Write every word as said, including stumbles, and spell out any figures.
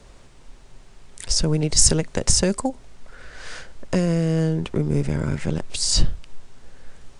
So we need to select that circle and remove our overlaps.